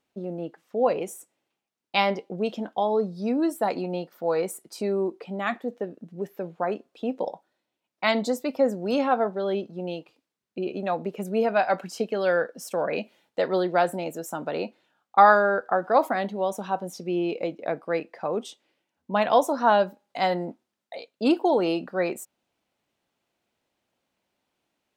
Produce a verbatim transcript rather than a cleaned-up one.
unique voice. And we can all use that unique voice to connect with the with the right people. And just because we have a really unique, you know, because we have a, a particular story that really resonates with somebody, our our girlfriend, who also happens to be a, a great coach, might also have an equally great